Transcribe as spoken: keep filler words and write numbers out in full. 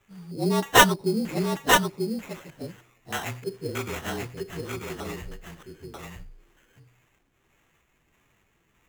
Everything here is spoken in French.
Il n'y en a pas beaucoup, il n'y en a pas beaucoup, ça se fait. Alors, est-ce que tu avais des rats, est-ce que tu avais des rats,